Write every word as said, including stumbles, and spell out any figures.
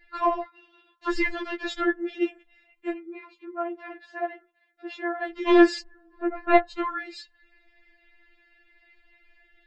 Call to see if they'd like to start meeting in a mastermind type setting to share ideas and backstories.